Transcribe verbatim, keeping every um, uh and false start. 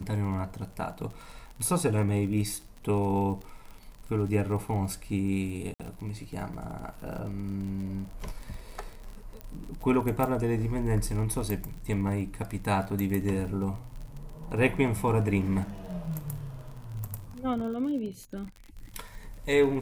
non ha trattato. Non so se l'hai mai visto quello di Arrofonsky, come si chiama? Um, quello che parla delle dipendenze, non so se ti è mai capitato di vederlo. Requiem for a Dream. No, non l'ho mai visto. È un